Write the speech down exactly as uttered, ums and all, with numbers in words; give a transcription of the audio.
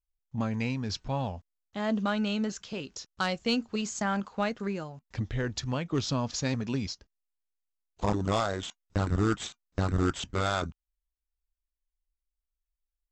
My name is Paul. And my name is Kate. I think we sound quite real. Compared to Microsoft Sam at least. Oh guys, that hurts, that hurts bad.